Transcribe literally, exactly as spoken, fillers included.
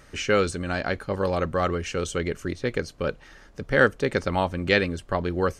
shows. I mean, I, I cover a lot of Broadway shows, so I get free tickets, but the pair of tickets I'm often getting is probably worth